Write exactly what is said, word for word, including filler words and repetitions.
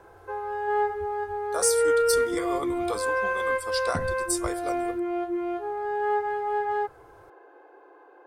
Das führte zu mehreren Untersuchungen und verstärkte die Zweifel an ihrem